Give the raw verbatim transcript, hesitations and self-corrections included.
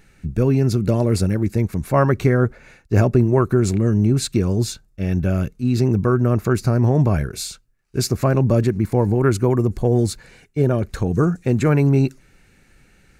Billions of dollars on everything from pharmacare to helping workers learn new skills and uh, easing the burden on first-time home buyers. This is the final budget before voters go to the polls in October. And joining me